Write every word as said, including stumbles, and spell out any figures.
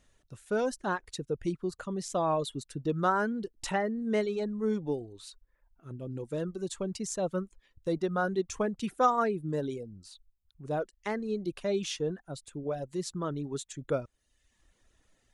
The first act of the People's Commissars was to demand ten million rubles, and on November the twenty-seventh they demanded twenty-five millions, without any indication as to where this money was to go.